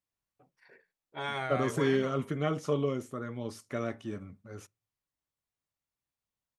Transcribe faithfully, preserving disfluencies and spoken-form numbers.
Pero Ay, sí, al bueno. final solo estaremos cada quien. Es